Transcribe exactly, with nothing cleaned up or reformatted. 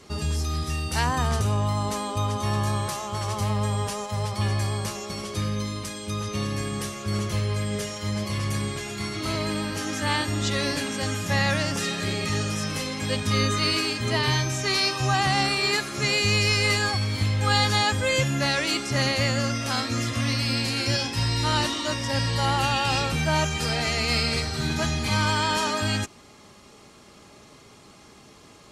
at all. Moons and Junes and Ferris wheels, the dizzy dancing way you feel when every fairy tale comes real. I've looked at love that way, but now it's